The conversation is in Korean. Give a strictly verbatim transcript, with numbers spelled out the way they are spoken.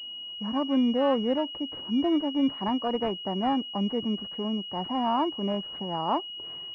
여러분도 이렇게 감동적인 자랑거리가 있다면 언제든지 좋으니까 사연 보내주세요.